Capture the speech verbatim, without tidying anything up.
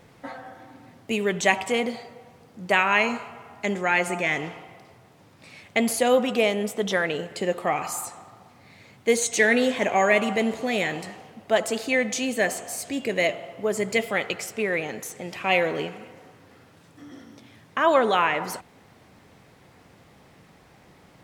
be rejected, die, and rise again. And so begins the journey to the cross. This journey had already been planned, but to hear Jesus speak of it was a different experience entirely. Our lives